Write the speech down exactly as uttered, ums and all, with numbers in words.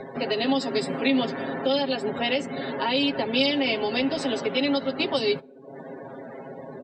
que tenemos o que sufrimos todas las mujeres, hay también eh, momentos en los que tienen otro tipo de